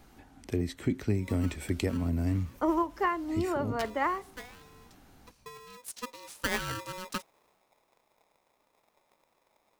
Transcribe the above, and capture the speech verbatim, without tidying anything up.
that he's quickly going to forget my name. Oh, Camila, verdade?